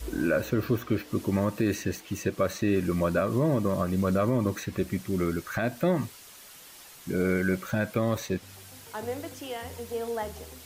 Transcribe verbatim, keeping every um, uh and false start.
La seule chose que je peux commenter, c'est ce qui s'est passé le mois d'avant, dans les mois d'avant, donc c'était plutôt le, le printemps. Le, le printemps, c'est... I'm in Batia is a legend.